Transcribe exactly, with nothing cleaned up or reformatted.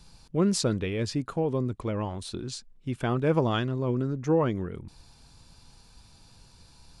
One Sunday, as he called on the Clarences, he found Eveline alone in the drawing-room.